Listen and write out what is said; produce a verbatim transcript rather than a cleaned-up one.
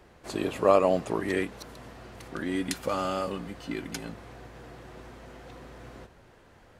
See, it's right on three eight, three eighty-five. Let me key it again.